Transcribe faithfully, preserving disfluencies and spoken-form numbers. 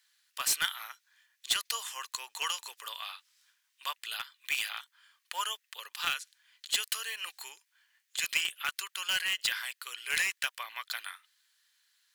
ᱯᱟᱥᱱᱟᱜᱼᱟ, ᱡᱚᱛᱚ ᱦᱚᱲ ᱠᱚ ᱜᱚᱲᱚ ᱜᱚᱯᱚᱲᱚᱜᱼᱟ᱾ ᱵᱟᱯᱞᱟ, ᱵᱤᱦᱟ, ᱯᱚᱨᱚᱵᱽ ᱯᱚᱨᱵᱷᱟᱥ ᱡᱚᱛᱚ ᱨᱮ ᱱᱩᱠᱩ ᱡᱩᱫᱤ ᱟᱛᱳ ᱴᱚᱞᱟ ᱨᱮ ᱡᱟᱦᱟᱸᱭ ᱠᱚ ᱞᱟᱹᱲᱦᱟᱹᱭ ᱛᱟᱯᱟᱢ ᱟᱠᱟᱱᱟ